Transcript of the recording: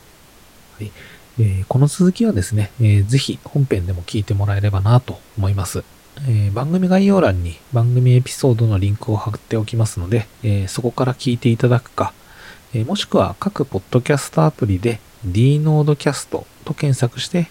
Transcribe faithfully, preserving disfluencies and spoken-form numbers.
はい。えー、この続きはですね、えー、ぜひ本編でも聞いてもらえればなと思います。えー、番組概要欄に番組エピソードのリンクを貼っておきますので、えー、そこから聞いていただくか、えー、もしくは各ポッドキャストアプリで ディーノードキャストと検索して